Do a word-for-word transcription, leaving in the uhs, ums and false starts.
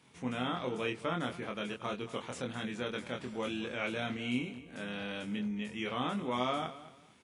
ضيفنا أو ضيفانا في هذا اللقاء دكتور حسن هاني زاد الكاتب والإعلامي من إيران، و